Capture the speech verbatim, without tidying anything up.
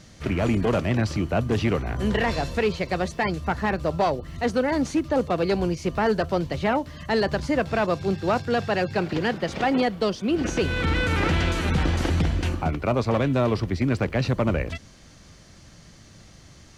Trial Indoor Amena, ciutat de Girona. Raga, Freixa, Cabestany, Fajardo, Bou es donaran cita al pavelló municipal de Fontejau en la tercera prova puntuable per al Campionat d'Espanya dos mil cinc. Entrades a la venda a les oficines de Caixa Penedès.